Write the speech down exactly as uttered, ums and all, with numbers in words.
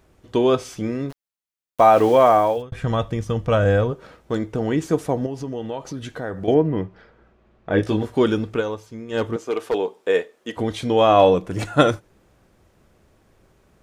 Tô assim, parou a aula, chamar atenção pra ela. Ou então, esse é o famoso monóxido de carbono? Aí todo mundo ficou olhando pra ela assim, aí a professora falou, é, e continua a aula, tá ligado?